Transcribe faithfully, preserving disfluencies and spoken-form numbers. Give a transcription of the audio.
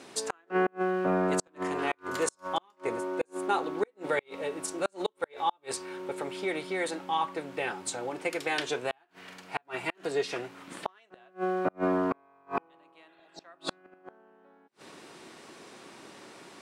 This time, it's going to connect this octave. It's, it's not written very, it doesn't look very obvious, but from here to here is an octave down. So I want to take advantage of that, have my hand position, find that, and again, at sharps.